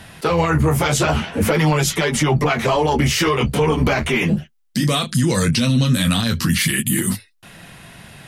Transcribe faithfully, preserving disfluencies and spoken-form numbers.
Don't worry, Professor. If anyone escapes your black hole, I'll be sure to pull them back in. Bebop, you are a gentleman, and I appreciate you.